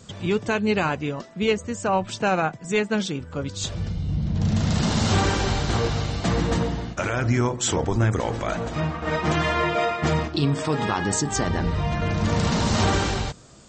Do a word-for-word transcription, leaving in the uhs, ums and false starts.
Jutarnji radio. Vijesti saopštava Zvijezdan Živković. Radio Slobodna Evropa. Info dvadeset sedam.